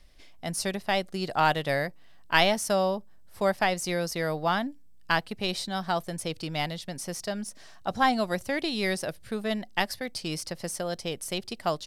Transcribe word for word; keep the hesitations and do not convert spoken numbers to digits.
and Certified Lead Auditor, I S O four five zero zero one, Occupational Health and Safety Management Systems, applying over thirty years of proven expertise to facilitate safety culture